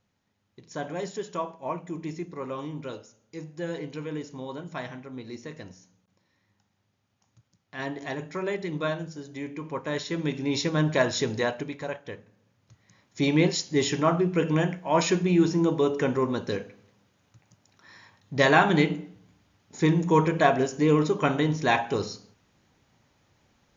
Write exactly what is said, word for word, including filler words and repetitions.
It's advised to stop all Q T C prolonging drugs if the interval is more than five hundred milliseconds. And electrolyte imbalances due to potassium, magnesium and calcium, they are to be corrected. Females, they should not be pregnant or should be using a birth control method. Delaminate film coated tablets, they also contains lactose.